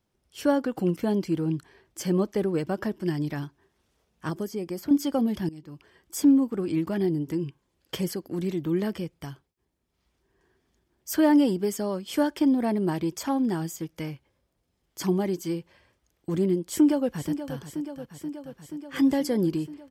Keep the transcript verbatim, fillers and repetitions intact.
휴학을 공표한 뒤론 제멋대로 외박할 뿐 아니라 아버지에게 손찌검을 당해도 침묵으로 일관하는 등 계속 우리를 놀라게 했다. 소양의 입에서 휴학했노라는 말이 처음 나왔을 때 정말이지 우리는 충격을 받았다. 한 달 전 일이